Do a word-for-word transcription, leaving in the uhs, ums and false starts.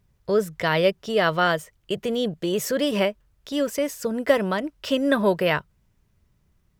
उस गायक की आवाज़ इतनी बेसुरी है कि उसे सुनकर मन खिन्न हो गया।